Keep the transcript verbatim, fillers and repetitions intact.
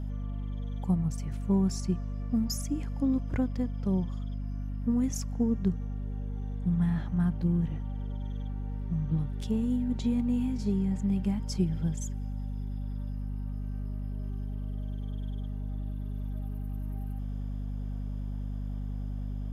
como se fosse um círculo protetor, um escudo, uma armadura, um bloqueio de energias negativas.